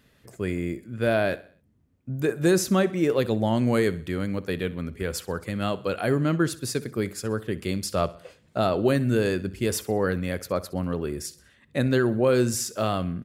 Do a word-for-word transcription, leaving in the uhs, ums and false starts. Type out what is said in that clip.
that th this might be like a long way of doing what they did when the P S four came out, but I remember specifically because I worked at GameStop uh, when the, the P S four and the Xbox One released, and there was um,